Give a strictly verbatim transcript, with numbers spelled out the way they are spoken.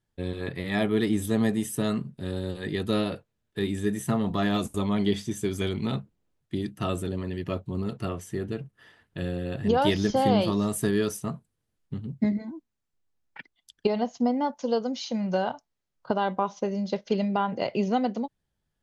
Ee, Eğer böyle izlemediysen e, ya da e, izlediysen ama bayağı zaman geçtiyse üzerinden bir tazelemeni, bir bakmanı tavsiye ederim. Ee, hani Ya gerilim filmi şey, falan seviyorsan. Hı hı. hı hı. Yönetmenini hatırladım şimdi. Bu kadar bahsedince film ben de izlemedim